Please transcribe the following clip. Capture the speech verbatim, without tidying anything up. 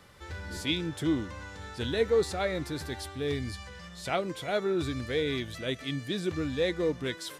Scene two. The Lego scientist explains, sound travels in waves like invisible Lego bricks